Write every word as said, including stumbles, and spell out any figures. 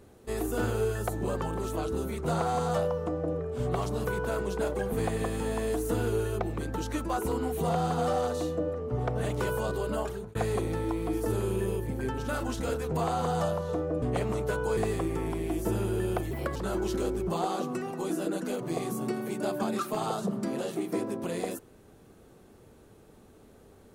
O amor nos faz levitar, nós levitamos na conversa. Momentos que passam num flash, em que a foto não regressa. Vivemos na busca de paz, é muita coisa. Vivemos na busca de paz, muita coisa na cabeça. Na vida há várias fases, não queiras viver depressa.